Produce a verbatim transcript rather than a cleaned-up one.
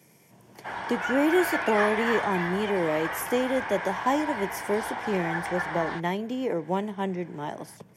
The greatest authority on meteorites stated that the height of its first appearance was about ninety or one hundred miles.